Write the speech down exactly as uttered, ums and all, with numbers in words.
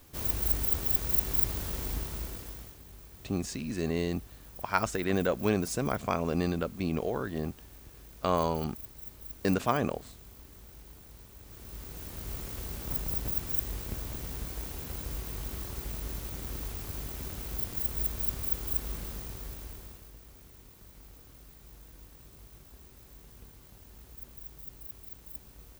season, and Ohio State ended up winning the semifinal and ended up beating Oregon um, in the finals.